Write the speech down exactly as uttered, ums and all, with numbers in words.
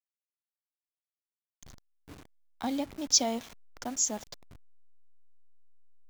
олег митяев концерт